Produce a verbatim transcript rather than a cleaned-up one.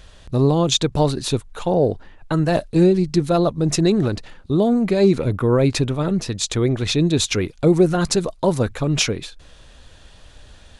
The large deposits of coal and their early development in England long gave a great advantage to English industry over that of other countries.